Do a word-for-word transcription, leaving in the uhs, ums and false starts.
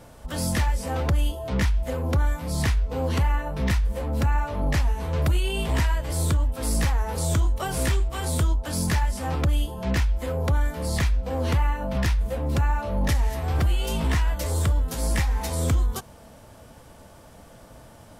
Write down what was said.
Besides, are we the ones who have the power? We are the superstars, super, super, superstars. Are we the ones who have the power? We are the superstars, super.